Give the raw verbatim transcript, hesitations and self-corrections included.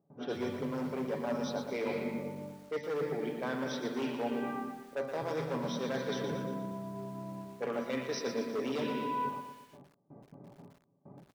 se oyó que un hombre llamado Zaqueo, jefe de publicanos y rico, trataba de conocer a Jesús, pero la gente se despedía